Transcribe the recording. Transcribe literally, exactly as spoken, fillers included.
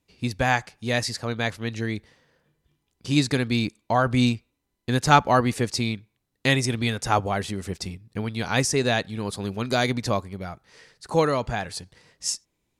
He's back. Yes, he's coming back from injury. He's going to be R B in the top R B fifteen, and he's going to be in the top wide receiver fifteen. And when you I say that, you know it's only one guy I can be talking about. It's Cordarrelle Patterson.